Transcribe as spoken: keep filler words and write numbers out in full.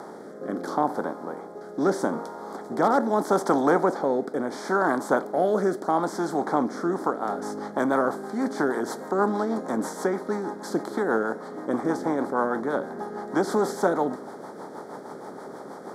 and confidently. Listen, God wants us to live with hope and assurance that all his promises will come true for us and that our future is firmly and safely secure in his hand for our good. This was settled